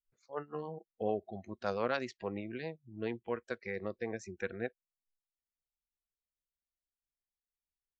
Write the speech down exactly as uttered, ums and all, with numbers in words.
teléfono o computadora disponible, no importa que no tengas internet.